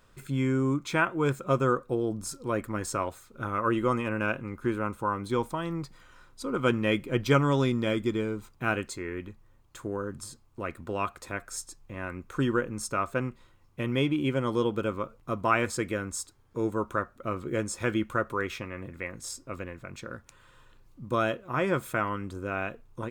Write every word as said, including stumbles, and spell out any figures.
If you chat with other olds like myself, uh, or you go on the internet and cruise around forums, you'll find sort of a neg- a generally negative attitude towards like block text and pre-written stuff, and and maybe even a little bit of a, a bias against over prep of against heavy preparation in advance of an adventure. But I have found that like